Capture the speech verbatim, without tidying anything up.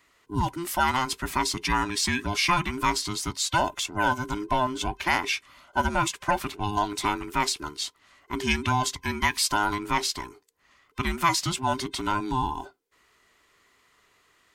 Modern finance professor Jeremy Siegel showed investors that stocks, rather than bonds or cash, are the most profitable long-term investments, and he endorsed index-style investing. But investors wanted to know more.